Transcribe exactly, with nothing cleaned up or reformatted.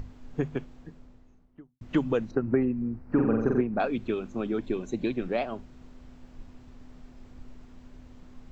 Trung bình sinh viên trung bình sinh viên bảo yêu trường xong rồi vô trường sẽ chữa trường rác không?